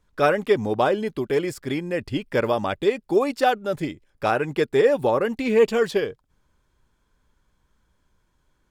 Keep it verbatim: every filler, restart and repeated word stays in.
કારણ કે મોબાઈલની તૂટેલી સ્ક્રીનને ઠીક કરવા માટે કોઈ ચાર્જ નથી, કારણ કે તે વોરંટી હેઠળ છે.